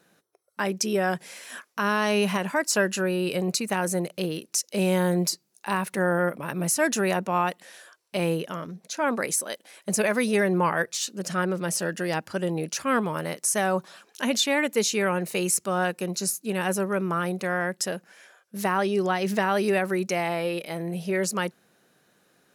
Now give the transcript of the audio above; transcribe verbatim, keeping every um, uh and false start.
idea. I had heart surgery in two thousand eight, and after my, my surgery, I bought a um, charm bracelet. And so every year in March, the time of my surgery, I put a new charm on it. So I had shared it this year on Facebook and just, you know, as a reminder to value life, value every day. And here's my